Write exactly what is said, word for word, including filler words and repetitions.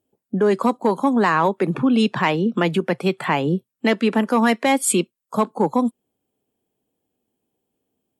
โดยครอบครัวของลาวเป็นผู้ลี้ภัยมาอยู่ประเทศไทยในปีหนึ่งพันเก้าร้อยแปดสิบครอบครัวของ